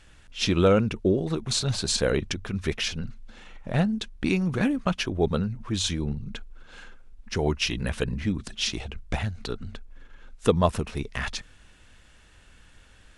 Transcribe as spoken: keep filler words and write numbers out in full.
She learned all that was necessary to conviction, and, being very much a woman, resumed. Georgie never knew that she had abandoned the motherly attitude.